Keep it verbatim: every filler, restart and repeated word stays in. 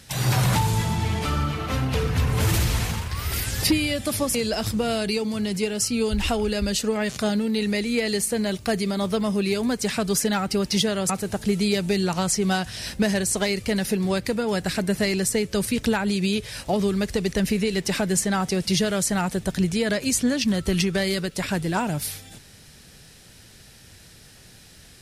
في تفاصيل الأخبار، يوم دراسي حول مشروع قانون المالية للسنة القادمة نظمه اليوم اتحاد الصناعة والتجارة التقليدية بالعاصمة. ماهر الصغير كان في المواكبة وتحدث إلى السيد توفيق العليبي عضو المكتب التنفيذي لاتحاد الصناعة والتجارة الصناعة التقليدية رئيس لجنة الجباية باتحاد الأعراف.